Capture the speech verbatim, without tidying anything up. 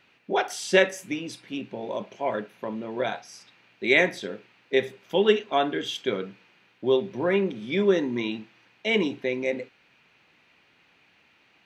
What sets these people apart from the rest? The answer, if fully understood, will bring you and me anything and